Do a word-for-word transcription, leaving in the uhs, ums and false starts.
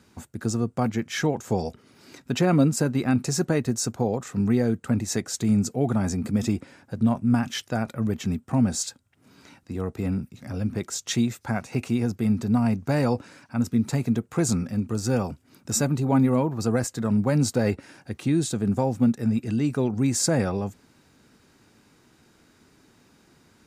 because of a budget shortfall. The chairman said the anticipated support from Rio twenty sixteen's organising committee had not matched that originally promised. The European Olympics chief, Pat Hickey, has been denied bail and has been taken to prison in Brazil. The seventy-one-year-old was arrested on Wednesday, accused of involvement in the illegal resale of